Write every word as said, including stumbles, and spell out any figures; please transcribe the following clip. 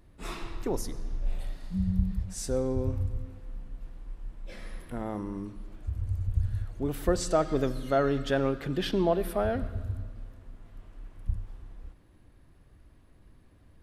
You will see. So um, we'll first start with a very general condition modifier.